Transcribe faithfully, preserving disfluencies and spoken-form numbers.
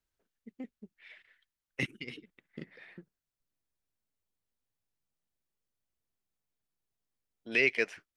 ليه كده؟